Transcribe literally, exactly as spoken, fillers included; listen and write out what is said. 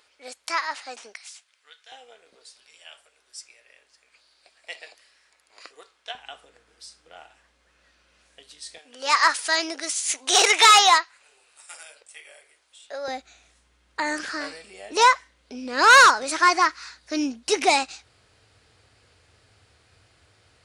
Ruta Afangas. Ruta Afangas. Lia Afangas kere. Ruta Afangas. Bra. Ajiskan. Lia Afangas kere gaya. Oke. Angka. Lia. No, bisa kata kendiga.